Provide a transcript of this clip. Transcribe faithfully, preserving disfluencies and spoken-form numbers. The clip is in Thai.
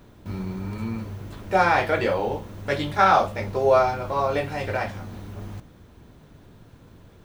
อืมได้ก็เดี๋ยวไปกินข้าวแต่งตัวแล้วก็เล่นไพ่ก็ได้ครับ